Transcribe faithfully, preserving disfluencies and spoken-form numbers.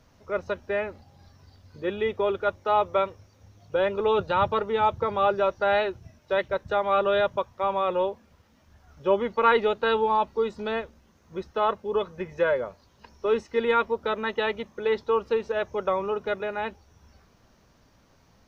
कर सकते हैं। दिल्ली, कोलकाता, बेंगलोर, जहाँ पर भी आपका माल जाता है, चाहे कच्चा माल हो या पक्का माल हो, जो भी प्राइस होता है वो आपको इसमें विस्तार पूर्वक दिख जाएगा। तो इसके लिए आपको करना क्या है कि प्ले स्टोर से इस ऐप को डाउनलोड कर लेना है।